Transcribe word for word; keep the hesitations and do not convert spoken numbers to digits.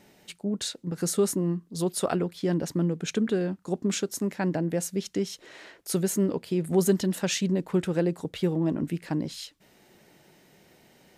gut, Ressourcen so zu allokieren, dass man nur bestimmte Gruppen schützen kann. Dann wäre es wichtig zu wissen, okay, wo sind denn verschiedene kulturelle Gruppierungen und wie kann ich